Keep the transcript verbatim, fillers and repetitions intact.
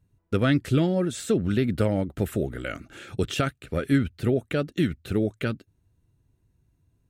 Det var en klar, solig dag på Fågelön och Chuck var uttråkad, uttråkad,